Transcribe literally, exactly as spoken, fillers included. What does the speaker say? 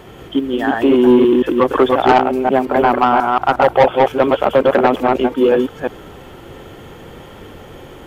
kimia di sebuah perusahaan yang bernama Atopos atau dikenal dengan I B S.